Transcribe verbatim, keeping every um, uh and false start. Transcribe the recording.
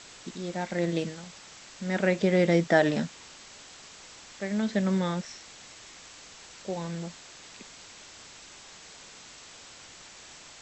Y era re lindo. Me re quiero ir a Italia. Pero no sé nomás cuándo.